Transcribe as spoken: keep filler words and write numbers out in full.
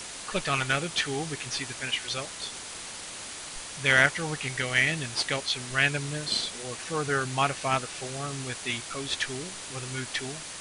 Clicked on another tool, we can see the finished results. Thereafter, we can go in and sculpt some randomness or further modify the form with the pose tool or the move tool.